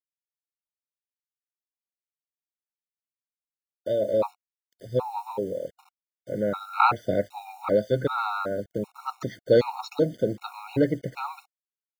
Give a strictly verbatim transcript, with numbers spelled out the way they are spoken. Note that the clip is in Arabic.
آه آه هو أنا عارفة عارفة على فكرة كنت في القاهرة أصلا، فأنت إنك أنت